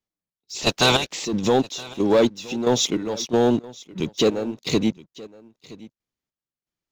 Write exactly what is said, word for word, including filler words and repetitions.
C'est avec cette vente que White finance le lancement de Canaan Credit.